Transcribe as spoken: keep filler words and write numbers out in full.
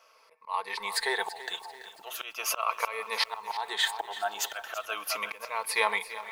mládežníckej revolty. Dozviete sa, aká je dnešná mládež v porovnaní s predchádzajúcimi generáciami.